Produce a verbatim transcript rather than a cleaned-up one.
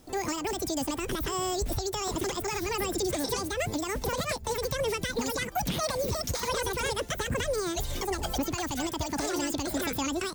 On a la bande d'attitude ce matin. Euh, oui, c'est huit heures. Est-ce qu'on va avoir vraiment la attitude jusqu'à maintenant? Évidemment, évidemment. Les auditeurs ne voient pas le regard outré d'Alizé qui regarde un peu. C'est un problème, mais. Je me suis parlé en fait, je me mets à théorie pour tout le monde, je me suis pas dit, c'est vraiment dit.